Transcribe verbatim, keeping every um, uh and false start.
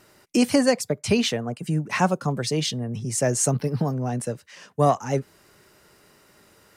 If his expectation, like if you have a conversation and he says something along the lines of, well, I